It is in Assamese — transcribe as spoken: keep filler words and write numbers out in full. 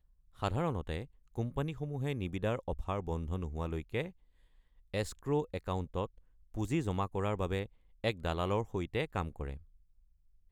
সাধাৰণতে, কোম্পানীসমূহে নিবিদাৰ অফাৰ বন্ধ নোহোৱালৈকে এচক্ৰ’ একাউণ্টত পুঁজি জমা কৰাৰ বাবে এক দালালৰ সৈতে কাম কৰে।